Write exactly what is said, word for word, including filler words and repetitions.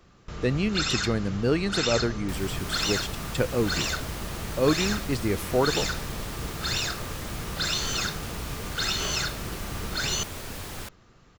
Then you need to join the millions of other users who've switched to Odoo. Odoo is the affordable...